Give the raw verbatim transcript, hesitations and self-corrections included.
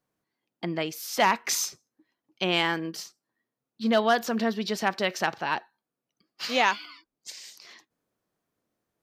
and they sex, and you know what? Sometimes we just have to accept that. Yeah.